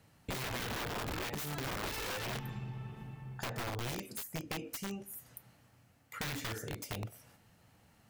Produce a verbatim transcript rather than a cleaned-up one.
I believe it's the eighteenth. Pretty sure it's eighteenth.